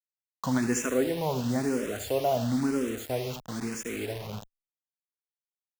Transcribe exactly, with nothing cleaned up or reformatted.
Con el desarrollo inmobiliario de la zona, el número de usuarios podría seguir aumentando.